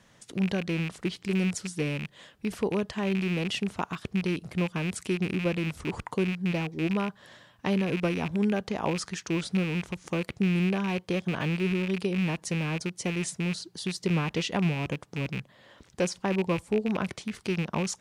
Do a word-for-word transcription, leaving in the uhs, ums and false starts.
unter den Flüchtlingen zu säen. Wir verurteilen die menschenverachtende Ignoranz gegenüber den Fluchtgründen der Roma, einer über Jahrhunderte ausgestoßenen und verfolgten Minderheit, deren Angehörige im Nationalsozialismus systematisch ermordet wurden. Das Freiburger Forum, aktiv gegen Ausgrenzung